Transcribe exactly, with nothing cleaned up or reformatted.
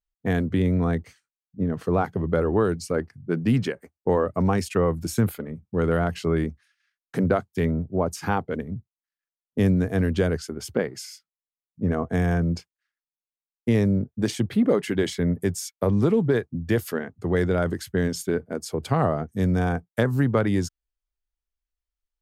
and being like, you know, for lack of a better words, like the D J or a maestro of the symphony, where they're actually conducting what's happening in the energetics of the space, you know. And in the Shipibo tradition, it's a little bit different, the way that I've experienced it at Soltara, in that everybody is